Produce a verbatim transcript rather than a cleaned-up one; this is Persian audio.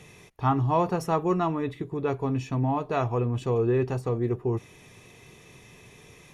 تنها تصور نمایید که کودکان شما در حال مشاهده تصاویر پر